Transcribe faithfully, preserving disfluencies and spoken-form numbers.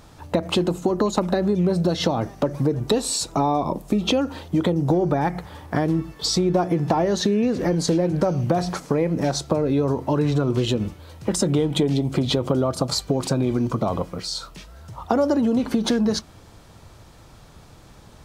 capture the photo. Sometimes we miss the shot, but with this uh, feature you can go back and see the entire series and select the best frame as per your original vision. It's a game-changing feature for lots of sports and event photographers. Another unique feature in this